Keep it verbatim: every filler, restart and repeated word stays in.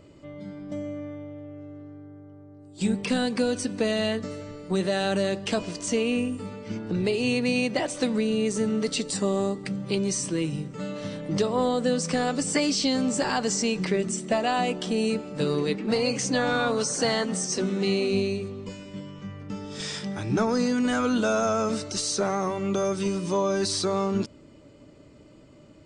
You can't go to bed without a cup of tea, and maybe that's the reason that you talk in your sleep. And all those conversations are the secrets that I keep, though it makes no sense to me. I know you've never loved the sound of your voice on